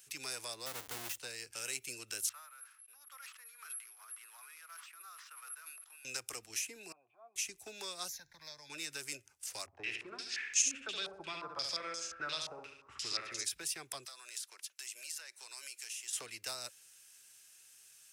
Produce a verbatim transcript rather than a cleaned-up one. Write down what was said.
ultima evaluare pe niște ratinguri de țară. Nu dorește nimeni din oameni. E rațional să vedem cum ne prăbușim și cum asset-urile României devin foarte ieftine și niște băieți cu bani de pe afară ne lasă, scuzați-mi expresia, în pantalonii scurți. Deci miza economică și solidară